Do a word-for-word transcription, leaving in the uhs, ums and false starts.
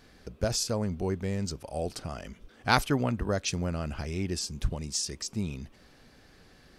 the best-selling boy bands of all time. After One Direction went on hiatus in twenty sixteen,